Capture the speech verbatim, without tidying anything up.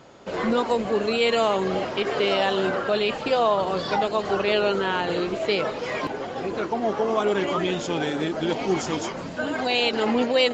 No concurrieron este, al colegio, no concurrieron al liceo. ¿Cómo, cómo valora el comienzo de, de, de los cursos? Muy bueno, muy bueno.